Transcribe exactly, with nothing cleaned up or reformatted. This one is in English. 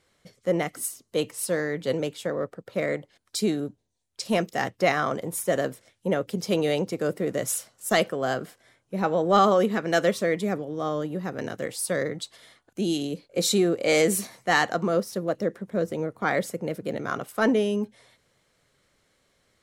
the next big surge and make sure we're prepared to tamp that down instead of, you know, continuing to go through this cycle of you have a lull, you have another surge, you have a lull, you have another surge. The issue is that most of what they're proposing requires significant amount of funding.